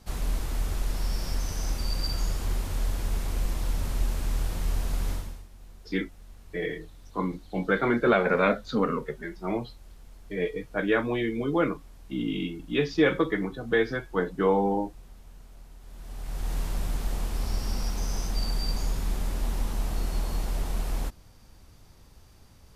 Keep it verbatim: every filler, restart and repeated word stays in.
Decir eh, con completamente la verdad sobre lo que pensamos, eh, estaría muy, muy bueno. Y, y es cierto que muchas veces, pues yo